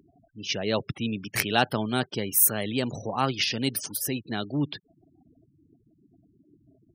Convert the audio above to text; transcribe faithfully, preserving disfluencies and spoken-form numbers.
מי שהיה אופטימי בתחילת העונה כי הישראלי המכוער ישנה דפוסי התנהגות,